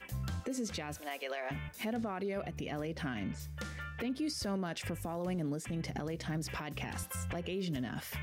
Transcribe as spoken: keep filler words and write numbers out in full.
This is Jasmine Aguilera, head of audio at the L A Times. Thank you so much for following and listening to L A Times podcasts like Asian Enough.